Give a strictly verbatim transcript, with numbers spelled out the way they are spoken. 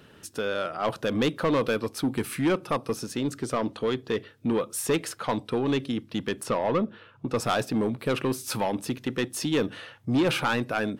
Der, auch der Mechaner, der dazu geführt hat, dass es insgesamt heute nur sechs Kantone gibt, die bezahlen und das heißt im Umkehrschluss zwanzig, die beziehen. Mir scheint ein